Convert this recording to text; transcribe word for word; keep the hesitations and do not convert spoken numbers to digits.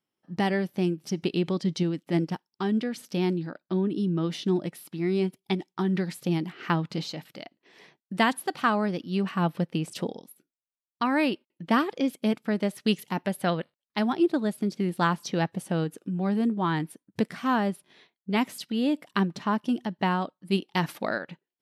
better thing to be able to do than to understand your own emotional experience and understand how to shift it. That's the power that you have with these tools. All right, that is it for this week's episode. I want you to listen to these last two episodes more than once because next week I'm talking about the F word.